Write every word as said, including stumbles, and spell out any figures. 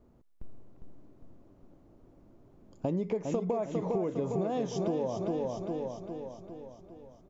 Они как собаки ходят, знаешь что?